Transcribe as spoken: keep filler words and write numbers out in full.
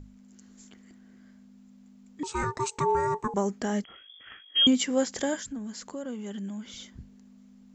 Жалко, что мало поболтать. Ничего страшного, скоро вернусь.